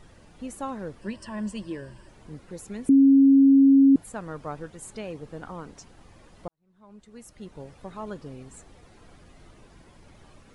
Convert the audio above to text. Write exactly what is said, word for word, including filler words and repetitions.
He saw her three times a year. When Christmas, summer brought her to stay with an aunt, brought him home to his people for holidays.